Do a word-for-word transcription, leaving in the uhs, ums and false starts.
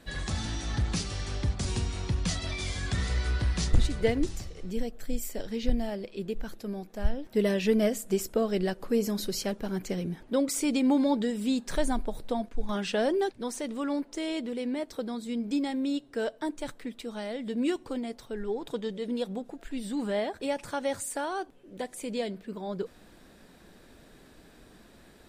Brigitte Dent, directrice régionale et départementale de la jeunesse, des sports et de la cohésion sociale par intérim. Donc c'est des moments de vie très importants pour un jeune, dans cette volonté de les mettre dans une dynamique interculturelle, de mieux connaître l'autre, de devenir beaucoup plus ouvert et à travers ça d'accéder à une plus grande